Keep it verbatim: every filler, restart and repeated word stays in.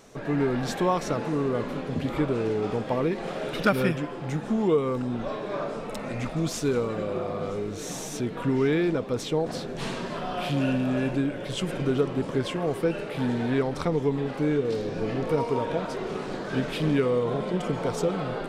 Un peu l'histoire, c'est un peu, un peu compliqué de, d'en parler. Tout à fait. Euh, du, du coup, euh, du coup c'est, euh, c'est Chloé, la patiente, qui, est, qui souffre déjà de dépression, en fait, qui est en train de remonter, euh, remonter un peu la pente et qui euh, rencontre une personne